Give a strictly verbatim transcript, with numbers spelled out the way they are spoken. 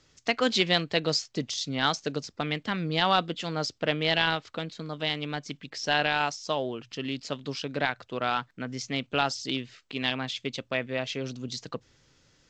Tego dziewiątego stycznia, z tego co pamiętam, miała być u nas premiera w końcu nowej animacji Pixara Soul, czyli Co w duszy gra, która na Disney Plus i w kinach na świecie pojawiła się już dwudziestego